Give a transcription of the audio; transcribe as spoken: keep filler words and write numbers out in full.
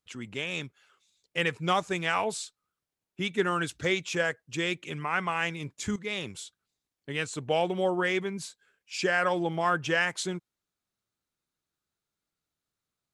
game. And if nothing else, he can earn his paycheck, Jake, in my mind, in two games against the Baltimore Ravens, shadow Lamar Jackson.